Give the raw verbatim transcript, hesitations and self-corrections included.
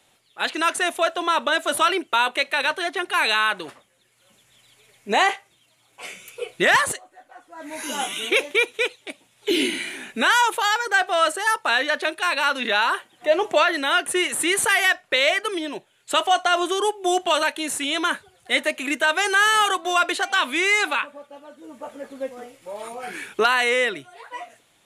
Acho que na hora que você foi tomar banho foi só limpar, porque cagar tu já tinha cagado. Né? Yes? Não, eu falo a verdade pra você, rapaz. Eu já tinha cagado já. Porque não pode não, que se, se isso aí é peido, menino, só faltava os urubu pousar aqui em cima. A gente tem que gritar, vem não, urubu, a bicha tá viva. Lá ele.